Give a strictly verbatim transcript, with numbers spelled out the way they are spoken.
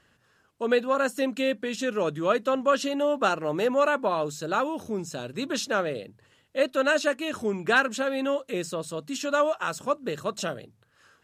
امیدوار هستیم که پیش رادیوهایتان باشین و برنامه ما را با حوصله و خونسردی بشنوین. اتو نشه که خونگرم شوین و احساساتی شده و از خود به خود شوین.